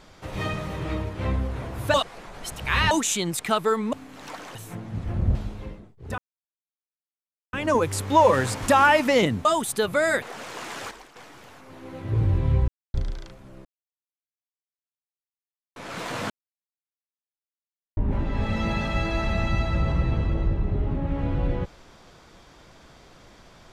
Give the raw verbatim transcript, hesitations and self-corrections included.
Oceans cover Dino Explorers dive in most of Earth.